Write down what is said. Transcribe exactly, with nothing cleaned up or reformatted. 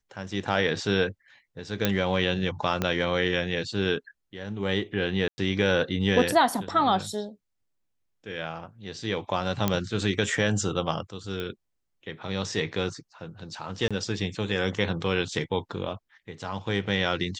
唐吉他也是也是跟袁惟仁有关的，袁惟仁也是袁惟仁也是一个音乐，我知道小胖老就是师。对啊，也是有关的。他们就是一个圈子的嘛，都是给朋友写歌，很很常见的事情。周杰伦给很多人写过歌，给张惠妹啊、林